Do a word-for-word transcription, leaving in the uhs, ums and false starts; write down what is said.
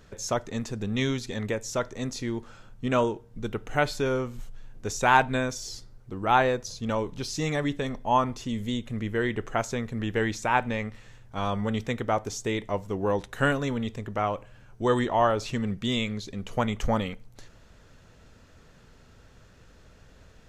get sucked into the news and get sucked into, you know, the depressive, the sadness, the riots. You know, just seeing everything on T V can be very depressing, can be very saddening um, when you think about the state of the world currently, when you think about where we are as human beings in twenty twenty.